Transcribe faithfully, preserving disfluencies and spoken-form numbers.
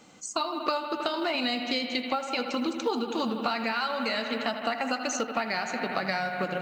Só o banco também, né? Que tipo assim, eu tudo, tudo, tudo. Pagar aluguel, a gente até casar a pessoa pagar, se eu pagar por outra